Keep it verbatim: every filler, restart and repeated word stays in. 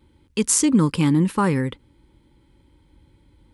Its signal cannon fired.